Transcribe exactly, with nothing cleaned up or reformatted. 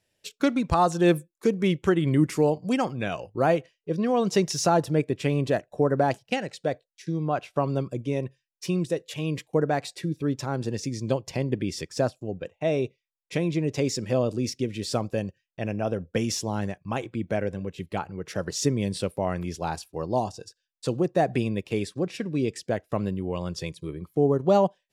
Could be positive, could be pretty neutral. We don't know, right? If New Orleans Saints decide to make the change at quarterback, you can't expect too much from them. Again, teams that change quarterbacks two, three times in a season don't tend to be successful. But hey, changing to Taysom Hill at least gives you something and another baseline that might be better than what you've gotten with Trevor Siemian so far in these last four losses. So with that being the case, what should we expect from the New Orleans Saints moving forward? Well,